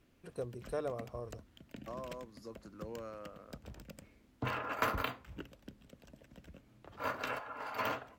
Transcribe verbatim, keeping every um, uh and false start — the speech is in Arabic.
كان بيتكلم على الحوار ده. اه اه بالظبط اللي هو